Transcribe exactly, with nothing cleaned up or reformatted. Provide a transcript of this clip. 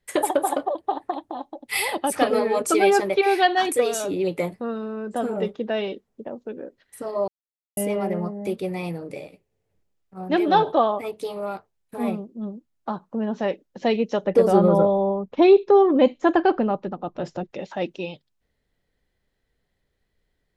そうそうそう。わかる。そのモチそのベーションで、欲求がない暑いと、し、みたいな。うん、多分でそう。きない気がする。そう。えそれまで持っていー、けないので。あ、ででもなんも、か、最近は、うはい。んうん。あ、ごめんなさい。遮っちゃったけどど、あうぞどうぞ。のー毛糸めっちゃ高くなってなかったでしたっけ、最近。